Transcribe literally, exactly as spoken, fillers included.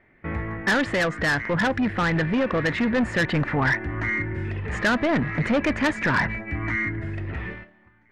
Our sales staff will help you find the vehicle that you've been searching for. Stop in and take a test drive.